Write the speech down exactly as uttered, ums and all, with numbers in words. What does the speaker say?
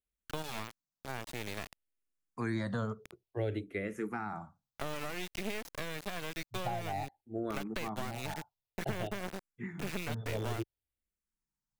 ก็น่าชื่อนี้แหละโอริเอโดโรดิเกสหรือเปล่าเออโรดิเกสเออใช่โรดิโก้มั่วนักเตะบอลนักเตะบอล